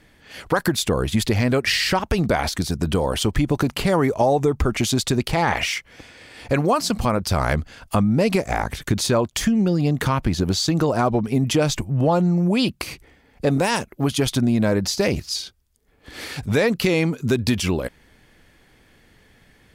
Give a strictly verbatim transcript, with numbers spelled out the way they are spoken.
Record stores used to hand out shopping baskets at the door so people could carry all their purchases to the cash. And once upon a time, a mega act could sell two million copies of a single album in just one week. And that was just in the United States. Then came the digital era.